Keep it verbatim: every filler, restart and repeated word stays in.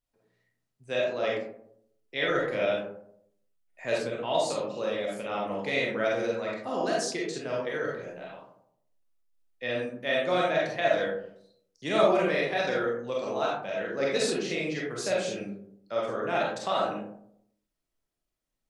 that like Erica has been also playing a phenomenal game rather than like, oh, let's get to know Erica now. And and going back to Heather, you know, it would have made Heather look a lot better. Like, this would change your perception of her, not a ton,